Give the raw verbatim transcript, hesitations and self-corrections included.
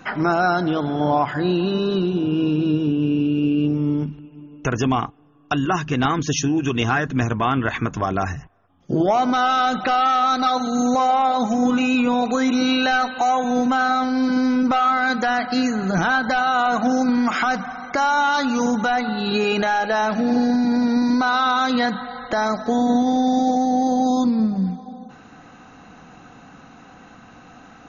तर्जमा, अल्लाह के नाम से शुरू जो निहायत मेहरबान रहमत वाला है। वमा कान अल्लाहु लियुदिल्ल कौमन बअद इज़ हदाहुम हत्ता युबय्यिन लहुम मा यत्तकून।